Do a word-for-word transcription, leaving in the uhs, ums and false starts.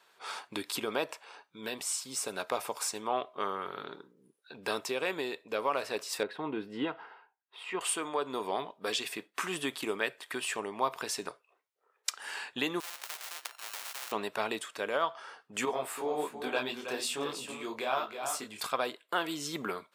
de kilomètres, même si ça n'a pas forcément euh, d'intérêt, mais d'avoir la satisfaction de se dire sur ce mois de novembre, bah, j'ai fait plus de kilomètres que sur le mois précédent. Les nouveaux, j'en ai parlé tout à l'heure, du renfort, de la méditation, du yoga, c'est du travail invisible